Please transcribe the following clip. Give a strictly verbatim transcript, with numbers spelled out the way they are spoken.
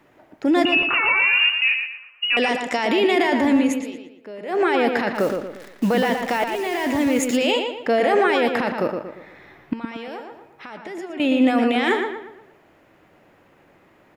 तुना बलात्कारी नराधमीसले कर माय खाक, बलात्कारी नराधमीसले कर माय खाक. माय हात जोडी नवण्या